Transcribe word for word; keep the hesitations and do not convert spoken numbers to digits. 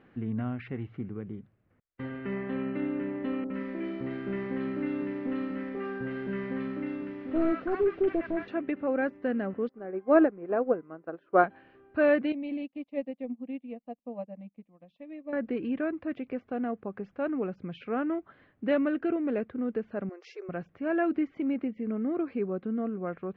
لینا شریفی لولي. په کابل کې د پنجشنبې په ورځ د نوروز نړیواله میله ولمانځل شوه. په دې میلې کې چې د جمهوریت ریاست په ودانۍ کې جوړه شوې وه، د ایران، تاجکستان او پاکستان ولسمشرانو، د ملګرو ملتونو د سرمنشي مرستیال او د سیمې د ځینو نورو هیوادونو لوړ